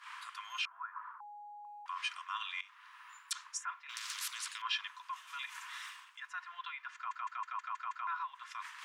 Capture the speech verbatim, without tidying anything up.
אתה ממש רואה. פעם שאמר לי, שמתי לי לפני זה כמה שנים, כל פעם הוא אומר לי, יצאתי מאותו, היא דפקה, ככה הוא דפק.